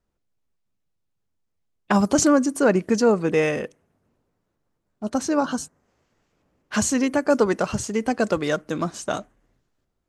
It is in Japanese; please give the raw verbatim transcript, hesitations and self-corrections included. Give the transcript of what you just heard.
あ、私も実は陸上部で、私ははし走り高跳びと走り高跳びやってました。